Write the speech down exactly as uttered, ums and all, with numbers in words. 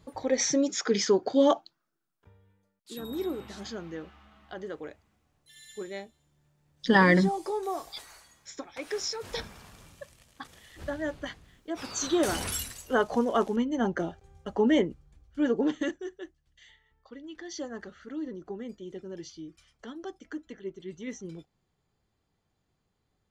これ炭作りそう。怖っ。いや、見ろよって話なんだよ。あ、出たこれ。これね。Claro. コンボストライクしちゃった。あ、ダメだった。やっぱちげえわ。うわ、この、あ、ごめんね、なんか。あ、ごめん。フロイドごめん。これに関してはなんかフロイドにごめんって言いたくなるし、頑張って食ってくれてるデュースにも